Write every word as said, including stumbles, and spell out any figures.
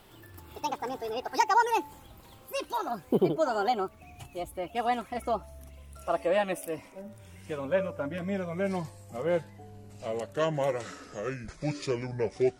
Que tengas también tu dinerito. Pues ya acabó, miren. Sí pudo. Sí pudo, don Leno. Y este, qué bueno esto. Para que vean este. Que don Leno también, mire don Leno. A ver. A la cámara. Ahí, púchale una foto.